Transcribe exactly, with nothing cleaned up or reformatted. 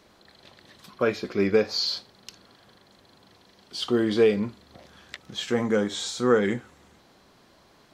basically this screws in, the string goes through